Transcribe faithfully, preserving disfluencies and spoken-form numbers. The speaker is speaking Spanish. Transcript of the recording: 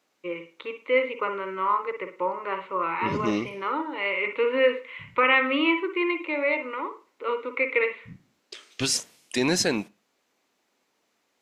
Que quites y cuando no, que te pongas o algo uh-huh. así, ¿no? Eh, entonces, para mí eso tiene que ver, ¿no? ¿O tú qué crees? Pues tiene sentido